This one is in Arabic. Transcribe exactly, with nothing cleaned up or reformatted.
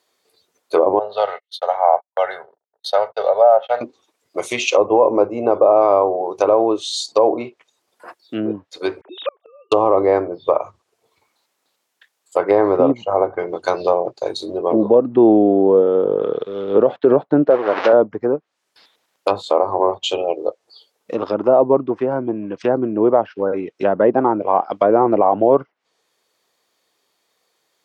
بتبقى منظر بصراحة عبقري، سواء بتبقى بقى عشان ما فيش أضواء مدينة بقى وتلوث ضوئي، إمم. بت بت ظاهرة جامد بقى. فجامد في أرشح لك المكان دوّة، عايزين نبقى نروح. وبرضه رُحت رُحت أنت الغردقة قبل كده؟ لأ الصراحة ما رُحتش الغردقة. الغردقة برضه فيها من فيها من نويبع شوية، يعني بعيدًا عن الع بعيدًا عن العمار